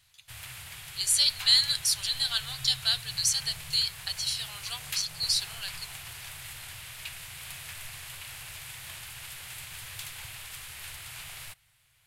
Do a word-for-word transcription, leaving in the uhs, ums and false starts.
Les sidemen sont généralement capables de s'adapter à différents genres musicaux selon la commande.